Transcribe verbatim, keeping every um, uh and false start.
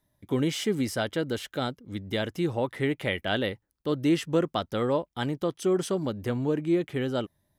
एकुणीसशें वीसाच्या दशकांत विद्यार्थी हो खेळ खेळटाले, तो देशभर पातळ्ळो आनी तो चडसो मध्यमवर्गीय खेळ जालो.